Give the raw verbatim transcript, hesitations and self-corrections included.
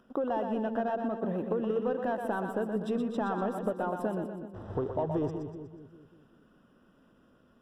को लागि नकारात्मक रहेको लेबरका सांसद जिम चामर्स बताउँछन्।